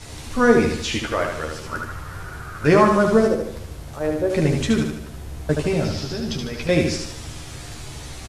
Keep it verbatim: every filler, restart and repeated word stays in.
Praise, she cried presently. They are my brothers. I am beckoning to them. I can, so then to make haste.